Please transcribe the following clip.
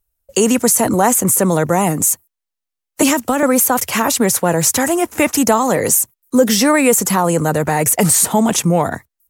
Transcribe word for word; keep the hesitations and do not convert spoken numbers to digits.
eighty percent less than similar brands. They have buttery soft cashmere sweaters starting at fifty dollars, luxurious Italian leather bags, and so much more.